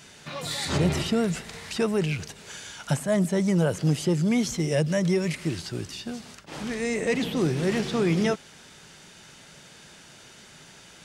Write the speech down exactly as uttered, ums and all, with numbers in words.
Это все, все вырежут. Останется один раз. Мы все вместе, и одна девочка рисует. Все. Рисуй, рисуй.